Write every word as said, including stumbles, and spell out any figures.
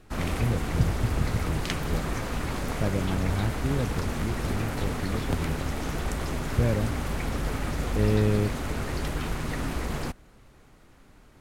Hasta que manejaste el perfil, pero eh,